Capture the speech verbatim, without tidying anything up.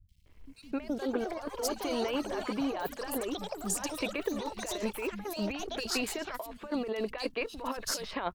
ਚੇਨਈ ਤੱਕ ਦੀ ਯਾਤਰਾ ਲਈ ਬੱਸ ਟਿਕਟ ਬੁੱਕ ਕਰਨ 'ਤੇ ਵੀਹ ਪ੍ਰਤੀਸ਼ਤ ਔਫਰ ਮਿਲਣ ਕਰਕੇ ਬਹੁਤ ਖੁਸ਼ ਹਾਂ।